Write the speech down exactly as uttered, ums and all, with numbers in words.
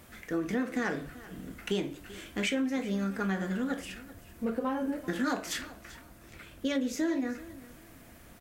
Estão entrando cá, quente. Nós chegamos aqui uma camada de rotos. Uma camada de? De rotos. E ele disse, olha,